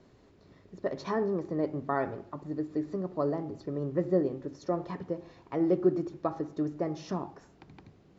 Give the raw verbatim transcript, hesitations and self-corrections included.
Despite a challenging external environment, observers say Singapore lenders remain resilient with strong capital and liquidity buffers to withstand shocks.